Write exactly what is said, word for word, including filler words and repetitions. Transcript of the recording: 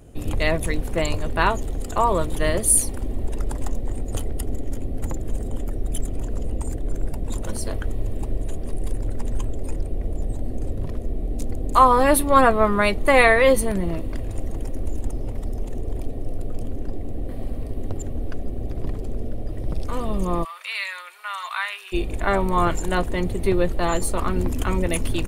read everything about all of this. What's it? Oh, there's one of them right there, isn't it? Oh, ew, no, I I want nothing to do with that, so I'm I'm gonna keep